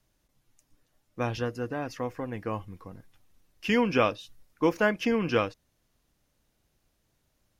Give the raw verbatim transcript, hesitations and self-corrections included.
وحشت‌زده اطراف را نگاه می‌کند. کی اونجاست؟ گفتم کی اونجاست؟